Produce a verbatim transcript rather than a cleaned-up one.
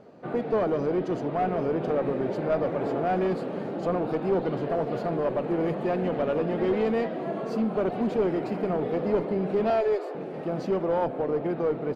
Respeto a los derechos humanos, derecho a la protección de datos personales, son objetivos que nos estamos trazando a partir de este año para el año que viene, sin perjuicio de que existen objetivos quinquenales que han sido aprobados por decreto del presidente.